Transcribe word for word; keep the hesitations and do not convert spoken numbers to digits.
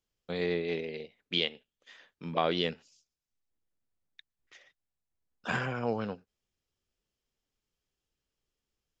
Eh, bien, va bien. Ah, bueno.